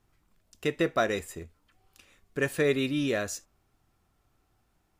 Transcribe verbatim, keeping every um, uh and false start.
¿Qué te parece? ¿Preferirías